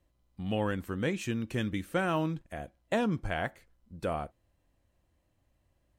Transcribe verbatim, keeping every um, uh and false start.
More information can be found at m pac dot